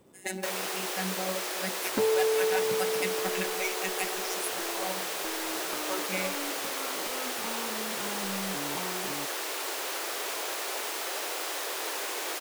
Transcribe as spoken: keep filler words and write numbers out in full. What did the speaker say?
And then we can go like that I got fucking run away and I was just like, oh, okay.